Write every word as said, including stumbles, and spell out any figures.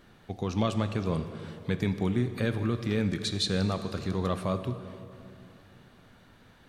Ο Κοσμάς Μακεδόν, με την πολύ εύγλωτη ένδειξη σε ένα από τα χειρόγραφά του,